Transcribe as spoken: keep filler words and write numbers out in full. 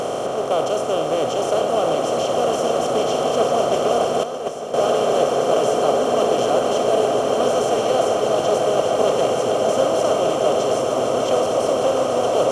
Pentru că această lege să aibă o anexă și care să specifice foarte clar care sunt ariile care sunt acum protejate și care urmează să iasă din această protecție. Însă nu s-a dorit acest lucru, ci au spus în felul următor.